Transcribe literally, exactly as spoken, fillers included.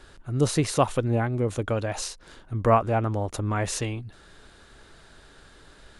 and thus he softened the anger of the goddess and brought the animal to Mycene.